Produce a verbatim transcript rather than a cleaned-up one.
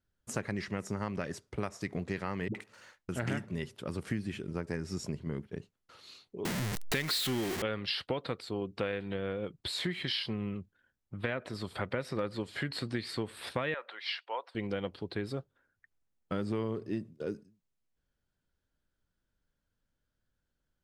da kann die Schmerzen haben, da ist Plastik und Keramik. Das Aha. geht nicht. Also physisch sagt er, es ist nicht möglich. Denkst du, ähm, Sport hat so deine psychischen Werte so verbessert? Also fühlst du dich so freier durch Sport wegen deiner Prothese? Also ich,